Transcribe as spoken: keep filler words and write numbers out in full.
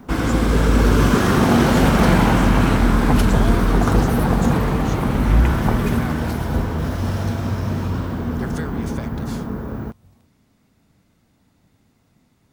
They're very effective.